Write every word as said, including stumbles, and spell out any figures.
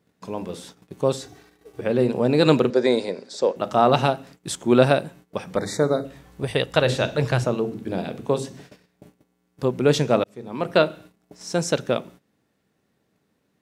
Columbus because waxay leeyihiin waa inaga number badan yihiin so dhaqaalaha iskuulaha waxbarashada wixii qarasha dhankaas loo gudbinayaa because population kala fiina marka sensorka